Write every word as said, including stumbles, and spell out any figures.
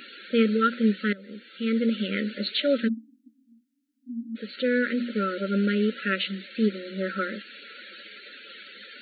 They had walked in silence, hand in hand, as children, the stir and throb of a mighty passion seething in their hearts.